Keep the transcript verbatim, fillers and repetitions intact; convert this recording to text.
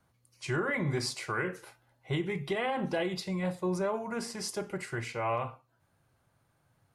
During this trip, he began dating Ethel's elder sister Patricia.